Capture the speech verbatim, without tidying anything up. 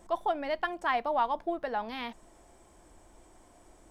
ก็คนไม่ได้ตั้งใจปะวะก็พูดไปแล้วไง